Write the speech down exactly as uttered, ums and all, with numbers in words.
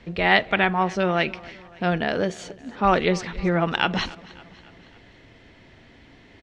get, but I'm also like, oh no, this Holly just got to be real mad about